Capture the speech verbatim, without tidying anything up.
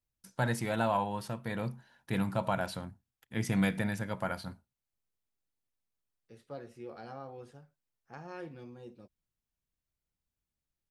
parecido a la babosa, pero tiene un caparazón. Y se mete en ese caparazón. Es parecido a la babosa. Ay, no me... No.